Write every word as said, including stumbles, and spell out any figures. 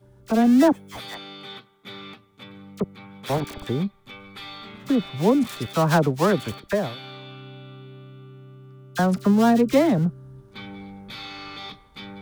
but I'm not. Want to? Just once you saw how the words are spelled. Sounds them right again.